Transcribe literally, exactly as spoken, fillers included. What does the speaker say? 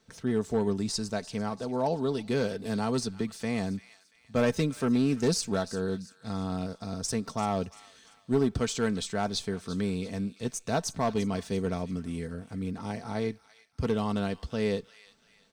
three or four releases that came out that were all really good, and I was a big fan. But I think for me, this record, uh, uh, Saint Cloud, really pushed her in the stratosphere for me, and it's that's probably my favorite album of the year. I mean, I, I put it on and I play it